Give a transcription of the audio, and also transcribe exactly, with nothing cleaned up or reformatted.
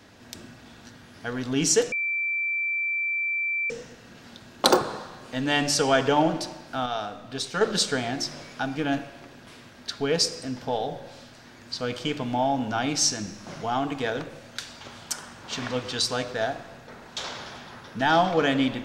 I release it. And then so I don't uh, disturb the strands, I'm going to twist and pull so I keep them all nice and wound together. Should look just like that. Now what I need to